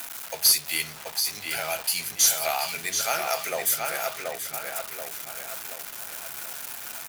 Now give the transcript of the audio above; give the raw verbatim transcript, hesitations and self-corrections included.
ob sie den ob sie imperativen Sprachen den Rang ablaufen werden.